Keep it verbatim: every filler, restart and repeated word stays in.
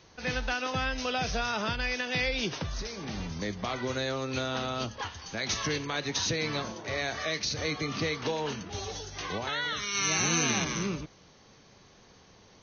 Tinatanungan mula sa hanay ng A. Sing. May bago na yun uh, na Extreme Magic Sing ang X eighteen K Gold. Wireless. Yeah. Mm.